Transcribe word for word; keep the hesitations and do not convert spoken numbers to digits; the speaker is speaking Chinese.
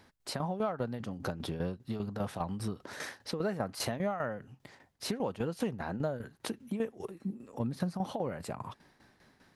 前后院的那种感觉，有的房子，所以我在想前院，其实我觉得最难的，最因为我我们先从后院讲啊，